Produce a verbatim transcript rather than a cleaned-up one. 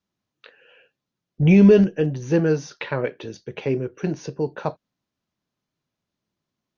Newman and Zimmer's characters became a principal couple.